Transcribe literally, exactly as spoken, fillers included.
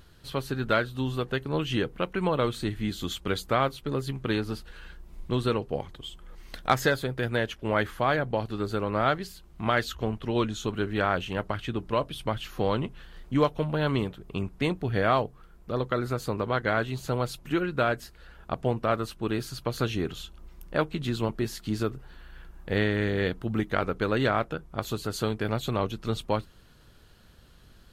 as facilidades do uso da tecnologia para aprimorar os serviços prestados pelas empresas nos aeroportos. Acesso à internet com Wi-Fi a bordo das aeronaves, mais controle sobre a viagem a partir do próprio smartphone e o acompanhamento em tempo real da localização da bagagem são as prioridades apontadas por esses passageiros. É o que diz uma pesquisa é, publicada pela I A T A, Associação Internacional de Transporte